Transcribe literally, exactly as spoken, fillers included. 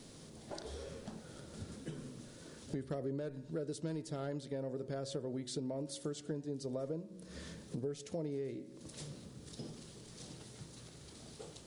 We've probably med- read this many times, again, over the past several weeks and months. First Corinthians eleven, verse twenty-eight.